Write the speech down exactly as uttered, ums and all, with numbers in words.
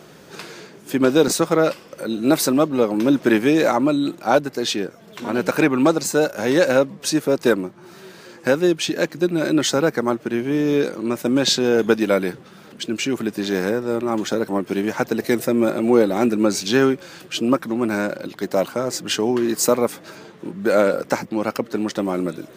في مدارس أخرى نفس المبلغ من البريفي عمل عدة أشياء، معناها تقريبا المدرسة هيئها بصفة تامة. هذا باش يأكد لنا أن الشراكة مع البريفي ما ثماش بديل عليه. باش نمشيو في الاتجاه هذا، نعملوا شراكة مع البريفي حتى اللي كان ثم أموال عند المجلس الجهوي باش نمكنوا منها القطاع الخاص باش هو يتصرف تحت مراقبة المجتمع المدني.